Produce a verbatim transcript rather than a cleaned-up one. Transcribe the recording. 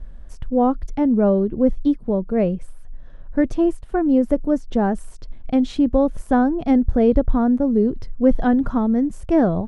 walked and rode with equal grace. Her taste for music was just, and she both sung and played upon the lute with uncommon skill.